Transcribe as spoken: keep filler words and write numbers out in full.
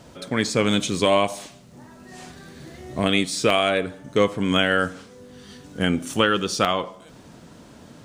twenty-seven inches off on each side, go from there and flare this out